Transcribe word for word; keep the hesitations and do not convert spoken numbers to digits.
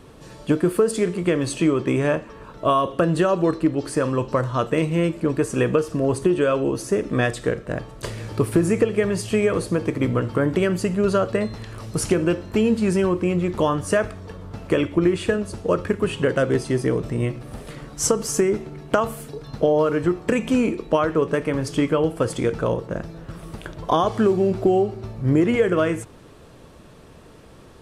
जो कि first year की केमिस्ट्री होती है पंजाब बोर्ड की बुक से हम लोग पढ़ाते हैं, क्योंकि सिलेबस मोस्टली जो है वो उससे मैच करता है। तो फिज़िकल केमिस्ट्री है, उसमें तकरीबन बीस एमसीक्यूज़ आते हैं। उसके अंदर तीन चीज़ें होती हैं जी, कॉन्सेप्ट, कैलकुलेशंस और फिर कुछ डेटाबेस चीज़ें होती हैं। सबसे टफ और जो ट्रिकी पार्ट होता है केमिस्ट्री का वो फर्स्ट ईयर का होता है। आप लोगों को मेरी एडवाइस